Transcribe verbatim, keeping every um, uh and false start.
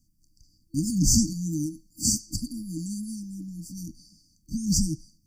And I was sitting there, and I was like,